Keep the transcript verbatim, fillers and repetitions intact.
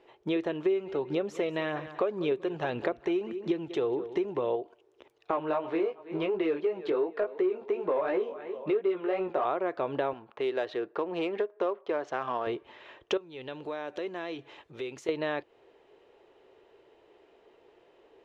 Nhiều thành viên thuộc nhóm Sena có nhiều tinh thần cấp tiến, dân chủ, tiến bộ. Ông Long viết, những điều dân chủ, cấp tiến, tiến bộ ấy, nếu đem lan tỏa ra cộng đồng thì là sự cống hiến rất tốt cho xã hội. Trong nhiều năm qua tới nay, Viện Sena